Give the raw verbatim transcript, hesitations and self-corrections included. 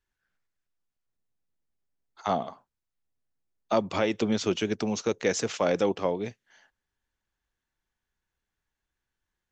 हाँ। अब भाई तुम ये सोचो कि तुम उसका कैसे फायदा उठाओगे।